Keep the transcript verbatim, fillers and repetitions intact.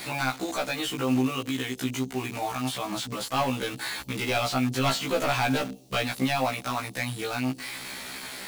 mengaku katanya sudah membunuh lebih dari tujuh puluh lima orang selama sebelas tahun dan menjadi alasan jelas juga terhadap banyaknya wanita-wanita yang hilang